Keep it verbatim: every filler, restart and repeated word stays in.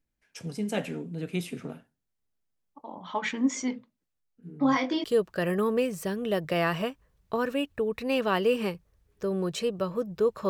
重新再植入，那就可以取出来。ओह, हाउ神奇! वो हम्म, I think के उपकरणों में जंग लग गया है और वे टूटने वाले हैं, तो मुझे बहुत दुख